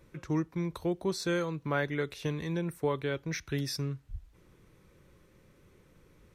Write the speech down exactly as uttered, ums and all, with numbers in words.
Tulpen, Krokusse und Maiglöckchen in den Vorgärten sprießen.